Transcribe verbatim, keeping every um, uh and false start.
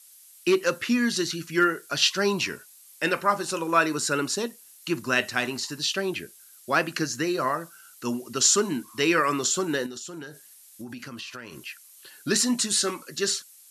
it appears as if you're a stranger. And the Prophet sallallahu alaihi wasallam said, give glad tidings to the stranger. Why? Because they are the, the sunnah, they are on the sunnah, and the sunnah will become strange. Listen to some, just